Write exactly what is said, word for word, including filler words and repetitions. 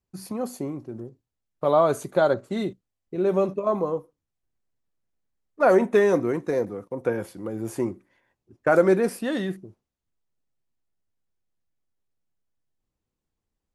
sim ou sim, entendeu? Falar, ó, esse cara aqui, ele levantou a mão. Não, eu entendo, eu entendo, acontece, mas assim, o cara merecia isso.